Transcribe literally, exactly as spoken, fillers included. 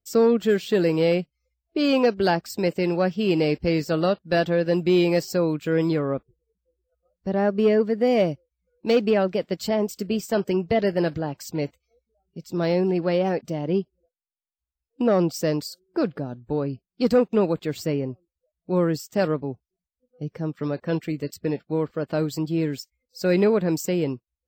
Soldier shilling, eh? Being a blacksmith in Wahine pays a lot better than being a soldier in Europe. But I'll be over there. Maybe I'll get the chance to be something better than a blacksmith. It's my only way out, Daddy. Nonsense. Good God, boy. You don't know what you're saying. War is terrible. I come from a country that's been at war for a thousand years, so I know what I'm saying.